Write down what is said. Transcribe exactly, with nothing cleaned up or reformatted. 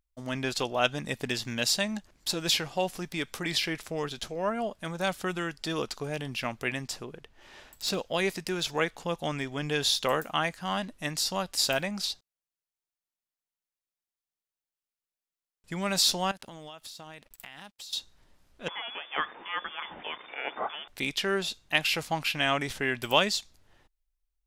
on Windows eleven if it is missing. So this should hopefully be a pretty straightforward tutorial, and without further ado, let's go ahead and jump right into it. So all you have to do is right click on the Windows Start icon and select Settings. You want to select on the left side Apps, Features, Extra Functionality for your device.